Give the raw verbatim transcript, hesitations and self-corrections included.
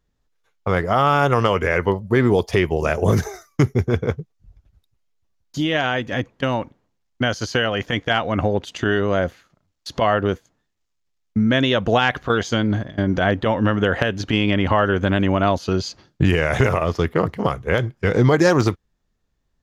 I'm like, I don't know, Dad, but maybe we'll table that one. Yeah, I, I don't necessarily think that one holds true. I've sparred with many a black person, and I don't remember their heads being any harder than anyone else's. Yeah, I know. I was like, oh, come on, Dad. Yeah, and my dad was a